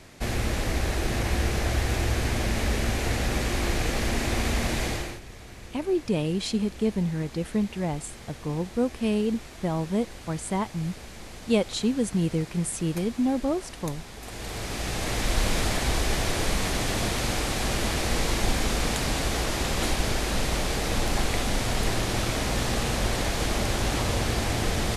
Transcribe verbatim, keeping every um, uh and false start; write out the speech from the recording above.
Every day she had given her a different dress of gold brocade, velvet, or satin, yet she was neither conceited nor boastful.